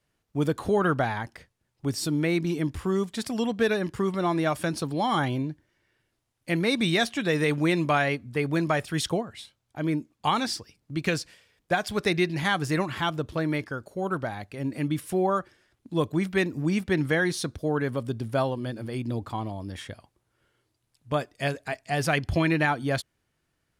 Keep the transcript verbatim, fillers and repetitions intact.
with a quarterback, with some maybe improved, just a little bit of improvement on the offensive line, and maybe yesterday they win by they win by three scores. I mean, honestly, because that's what they didn't have is they don't have the playmaker quarterback. And and before, look, we've been we've been very supportive of the development of Aiden O'Connell on this show. But as, as I pointed out yesterday,